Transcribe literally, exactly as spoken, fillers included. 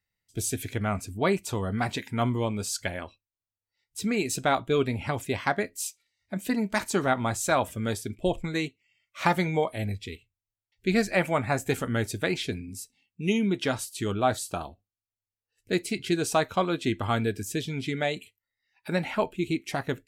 specific amount of weight or a magic number on the scale. To me, it's about building healthier habits and feeling better about myself, and most importantly, having more energy. Because everyone has different motivations, Noom adjusts to your lifestyle. They teach you the psychology behind the decisions you make, and then help you keep track of